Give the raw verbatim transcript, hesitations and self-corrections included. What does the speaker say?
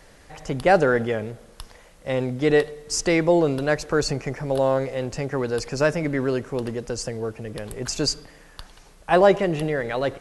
together again and get it stable, and the next person can come along and tinker with this, because I think it'd be really cool to get this thing working again. It's just, I like engineering. I like